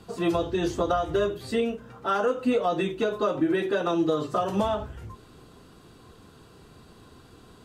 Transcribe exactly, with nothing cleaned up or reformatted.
श्रीमती सदादेव सिंह आरक्षी अधीक्षक विवेकानंद शर्मा